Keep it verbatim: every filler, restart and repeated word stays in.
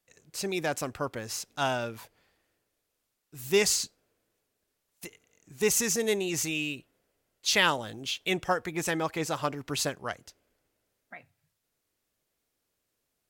to me, that's on purpose of this. Th- this isn't an easy challenge, in part because M L K is one hundred percent right. Right.